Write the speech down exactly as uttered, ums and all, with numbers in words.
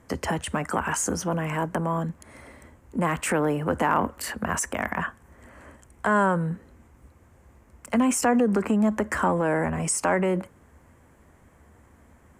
to touch my glasses when I had them on, naturally without mascara. Um, and I started looking at the color, and I started